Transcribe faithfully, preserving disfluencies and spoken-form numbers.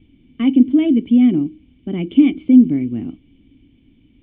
I can play the piano, but I can't sing very well.